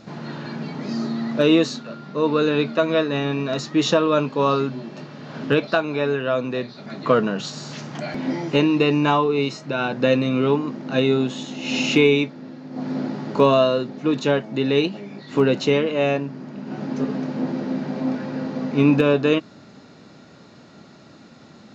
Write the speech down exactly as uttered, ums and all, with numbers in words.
I use oval rectangle and a special one called rectangle rounded corners. And then now is the dining room. I use shape called flowchart delay for the chair, and in the dining